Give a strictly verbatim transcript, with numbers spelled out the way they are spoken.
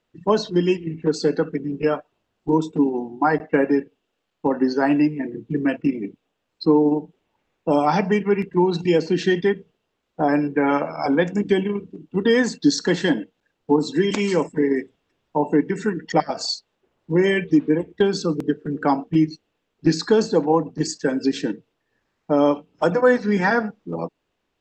The first willing interest setup in India goes to my credit for designing and implementing it. So uh, I have been very closely associated, and uh, let me tell you, today's discussion was really of a of a different class, where the directors of the different companies discussed about this transition. Uh, otherwise, we have uh,